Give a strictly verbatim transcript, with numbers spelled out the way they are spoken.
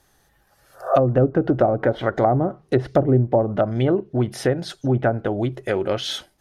El deute total que es reclama és per l'import de mil vuit-cents vuitanta-vuit euros.